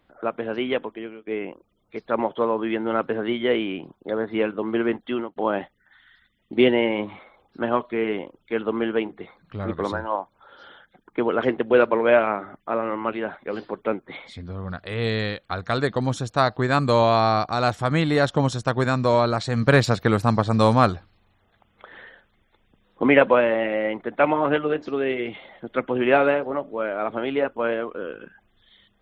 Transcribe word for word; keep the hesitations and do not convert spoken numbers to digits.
la pesadilla, porque yo creo que, que estamos todos viviendo una pesadilla y, y a ver si el dos mil veintiuno pues viene mejor que, que el dos mil veinte. Claro, y por lo sí. menos que la gente pueda volver a, a la normalidad, que es lo importante. Sin duda alguna. Eh, alcalde, ¿cómo se está cuidando a, a las familias? ¿Cómo se está cuidando a las empresas que lo están pasando mal? Pues mira, pues intentamos hacerlo dentro de nuestras posibilidades. Bueno, pues a las familias, pues eh,